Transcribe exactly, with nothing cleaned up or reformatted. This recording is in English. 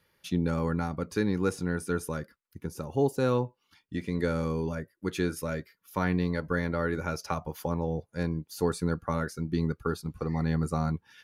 you know or not, but to any listeners, there's like, you can sell wholesale, you can go like, which is like finding a brand already that has top of funnel and sourcing their products and being the person to put them on Amazon.